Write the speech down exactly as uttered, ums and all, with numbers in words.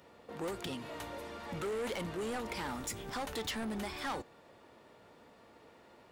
Working, bird and whale counts help determine the health